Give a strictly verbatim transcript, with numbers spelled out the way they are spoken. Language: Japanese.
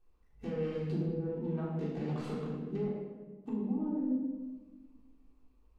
えー、記念になっていて約束で、でもゴール